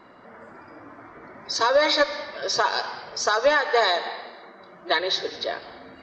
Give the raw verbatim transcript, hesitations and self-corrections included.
सहाव्या शत सहाव्या अध्यायात ज्ञानेश्वरीच्या